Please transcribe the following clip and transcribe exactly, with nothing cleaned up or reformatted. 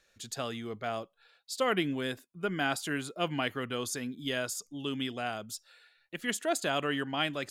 to tell you about, starting with the masters of microdosing, yes, Lumi Labs. If you're stressed out or your mind likes